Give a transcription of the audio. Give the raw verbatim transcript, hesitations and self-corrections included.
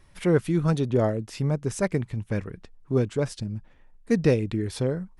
After a few hundred yards he met the second Confederate, who addressed him, "Good day, dear sir.